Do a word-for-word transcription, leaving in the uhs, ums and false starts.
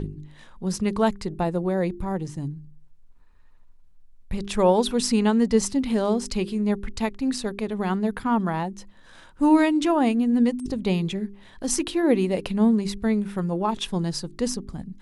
was neglected by the wary partisan. Patrols were seen on the distant hills taking their protecting circuit around their comrades, who were enjoying, in the midst of danger, a security that can only spring from the watchfulness of discipline,